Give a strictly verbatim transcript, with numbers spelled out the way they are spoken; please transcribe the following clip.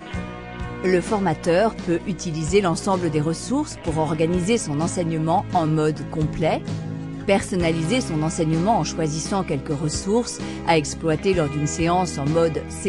Le formateur peut utiliser l'ensemble des ressources pour organiser son enseignement en mode complet, personnaliser son enseignement en choisissant quelques ressources à exploiter lors d'une séance en mode